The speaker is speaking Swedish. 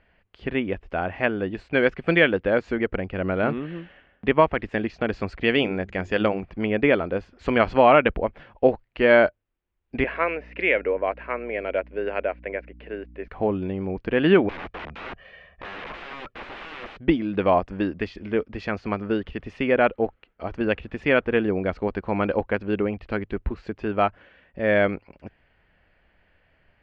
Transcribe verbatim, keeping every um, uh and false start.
konkret där heller just nu. Jag ska fundera lite, jag suger på den karamellen. Mm. Det var faktiskt en lyssnare som skrev in ett ganska långt meddelande som jag svarade på. Och eh, det han skrev då var att han menade att vi hade haft en ganska kritisk hållning mot religion. Bild var att vi, det, det känns som att vi kritiserar och att vi har kritiserat religion ganska återkommande och att vi då inte tagit upp positiva eh,